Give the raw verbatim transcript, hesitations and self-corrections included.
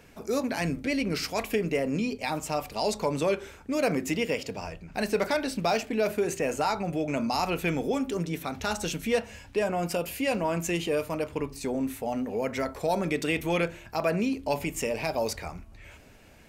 Irgendeinen billigen Schrottfilm, der nie ernsthaft rauskommen soll, nur damit sie die Rechte behalten. Eines der bekanntesten Beispiele dafür ist der sagenumwogene Marvel-Film rund um die Fantastischen Vier, der neunzehnhundertvierundneunzig äh, von der Produktion von Roger Corman gedreht wurde, aber nie offiziell herauskam.